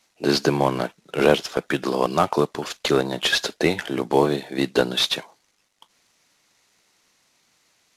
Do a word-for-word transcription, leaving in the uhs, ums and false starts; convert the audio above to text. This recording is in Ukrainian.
Дездемона – жертва підлого наклепу, втілення чистоти, любові, відданості.